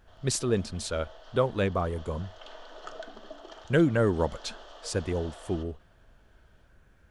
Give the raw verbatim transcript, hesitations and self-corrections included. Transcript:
Mister Linton, sir, don't lay by your gun. No, no, Robert, said the old fool.